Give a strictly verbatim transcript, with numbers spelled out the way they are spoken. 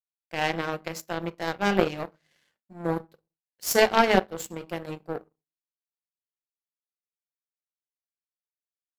enää oikeastaan mitään väliä ole. Mutta se ajatus, mikä niinku